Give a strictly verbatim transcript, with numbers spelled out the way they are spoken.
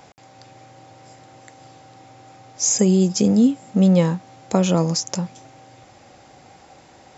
соедини меня пожалуйста